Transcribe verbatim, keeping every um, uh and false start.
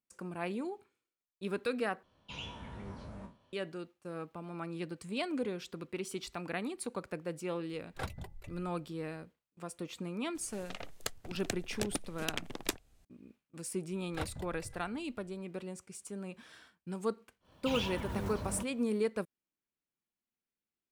раю, и в итоге едут, по-моему, они едут в Венгрию, чтобы пересечь там границу, как тогда делали многие восточные немцы, уже предчувствуя воссоединение скорой страны и падение Берлинской стены. Но вот тоже это такое последнее лето